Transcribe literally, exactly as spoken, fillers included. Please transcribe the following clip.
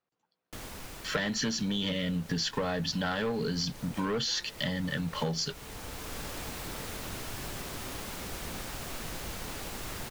Francis Meehan describes Niall as brusque and impulsive.